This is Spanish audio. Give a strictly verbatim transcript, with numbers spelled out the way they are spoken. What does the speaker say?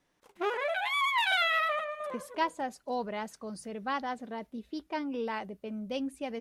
Escasas obras conservadas ratifican la dependencia de